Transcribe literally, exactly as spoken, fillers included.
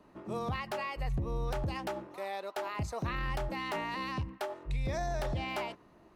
Vou atrás das putas, quero cachorrada, que hoje é